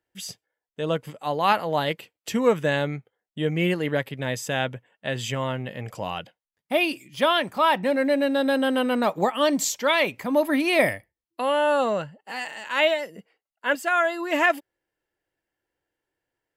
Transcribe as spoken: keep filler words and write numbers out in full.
They look a lot alike. Two of them, you immediately recognize, Seb, as Jean and Claude. Hey, Jean, Claude, no, no, no, no, no, no, no, no, no, no. We're on strike. Come over here. Oh, I, I I'm sorry. We have...